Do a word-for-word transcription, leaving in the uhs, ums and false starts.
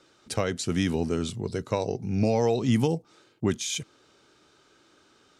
types of evil. There's what they call moral evil, which